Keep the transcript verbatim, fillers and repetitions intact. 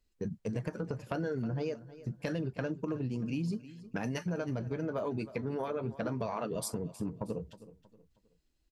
الدكاترة بتتفنن إن هي تتكلم الكلام كله بالإنجليزي، مع إن إحنا لما كبرنا بقوا بيتكلموا أغلب الكلام بالعربي أصلا في المحاضرات.